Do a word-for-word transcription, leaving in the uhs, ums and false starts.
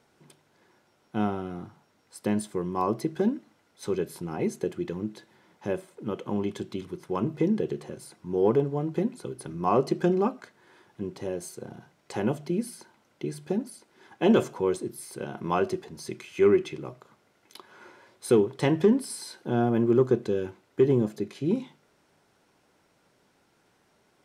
uh, stands for multi-pin, so that's nice that we don't have not only to deal with one pin, that it has more than one pin, so it's a multi-pin lock, and it has uh, ten of these, these pins, and of course it's a multi-pin security lock. So ten pins, uh, when we look at the bitting of the key,